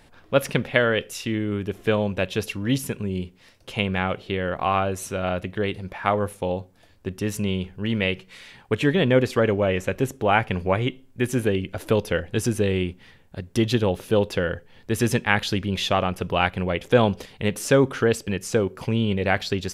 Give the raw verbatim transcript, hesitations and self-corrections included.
Let's compare it to the film that just recently came out here, Oz, uh, the Great and Powerful, the Disney remake. What you're going to notice right away is that this black and white, this is a, a filter. This is a, a digital filter. This isn't actually being shot onto black and white film. And it's so crisp and it's so clean, it actually just